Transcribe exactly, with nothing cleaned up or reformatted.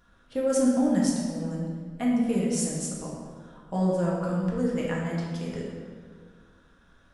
He was an honest woman and very sensible, although completely uneducated.